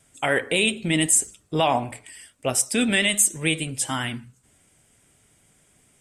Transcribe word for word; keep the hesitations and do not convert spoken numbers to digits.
are eight minutes long, plus two minutes reading time.